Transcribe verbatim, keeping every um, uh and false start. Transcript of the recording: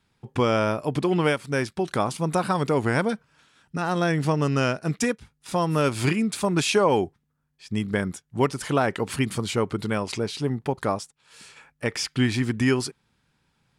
op, uh, op het onderwerp van deze podcast. Want daar gaan we het over hebben. Naar aanleiding van een, uh, een tip van uh, Vriend van de Show. Als je het niet bent, wordt het gelijk op vriendvandeshow.nl slash slimme podcast. Exclusieve deals